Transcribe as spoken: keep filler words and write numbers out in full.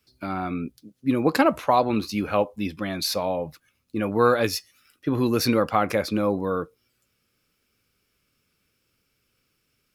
Um, you know, what kind of problems do you help these brands solve? You know, we're, as people who listen to our podcast know, we're